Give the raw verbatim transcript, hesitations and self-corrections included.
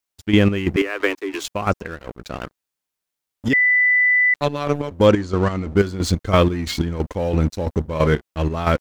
be in the, the advantageous spot there over time. Yeah, a lot of my buddies around the business and colleagues, you know, call and talk about it a lot.